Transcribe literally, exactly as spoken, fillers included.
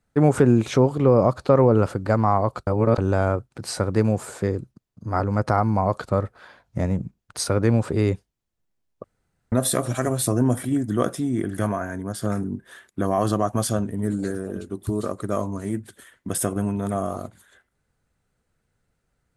بتستخدمه في الشغل اكتر ولا في الجامعة اكتر ولا بتستخدمه في معلومات عامة اكتر؟ يعني بتستخدمه في ايه؟ نفسي اكتر حاجه بستخدمها فيه دلوقتي الجامعه، يعني مثلا لو عاوز ابعت مثلا ايميل لدكتور او كده او معيد، بستخدمه ان انا